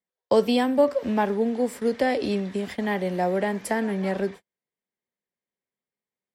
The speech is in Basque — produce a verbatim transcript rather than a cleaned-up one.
Odhiambok marbungu fruta indigenaren laborantzan oinarritu zen.